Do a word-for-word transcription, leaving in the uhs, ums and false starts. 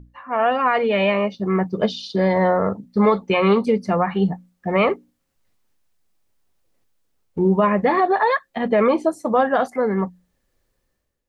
حرارة عالية يعني عشان ما تبقاش آه، تموت يعني انتي بتشوحيها. تمام. وبعدها بقى هتعملي صلصة بره اصلا.